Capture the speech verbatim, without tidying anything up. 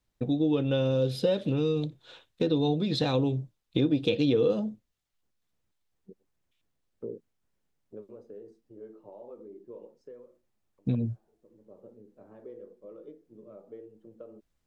của của bên ờ, sếp nữa, cái tôi không biết sao luôn, kiểu bị kẹt ở giữa. Ừ. Nhưng mà sẽ thì hơi khó, bởi vì thường sale ấy, Ừ. một thỏa thuận thì cả hai bên đều có lợi ích, ví dụ là bên trung tâm